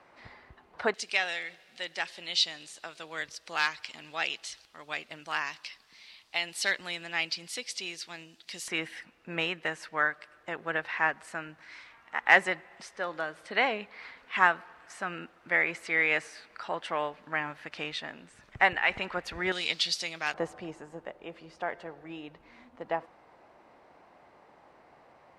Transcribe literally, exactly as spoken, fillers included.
put together the definitions of the words black and white, or white and black. And certainly in the nineteen sixties, when Kossuth made this work, it would have had some, as it still does today, have some very serious cultural ramifications. And I think what's really interesting about this piece is that if you start to read the def-